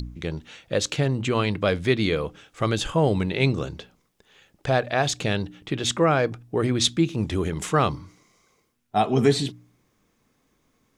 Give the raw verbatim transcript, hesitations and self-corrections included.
as Ken joined by video from his home in England. Pat asked Ken to describe where he was speaking to him from. Uh, well, this is